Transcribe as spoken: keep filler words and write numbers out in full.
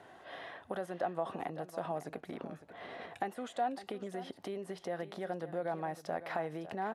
oder sind am Wochenende zu Hause geblieben. Ein Zustand, gegen sich, den sich der regierende Bürgermeister Kai Wegner